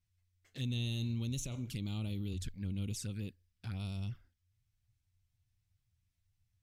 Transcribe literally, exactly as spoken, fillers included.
And then when this album came out, I really took no notice of it. Uh,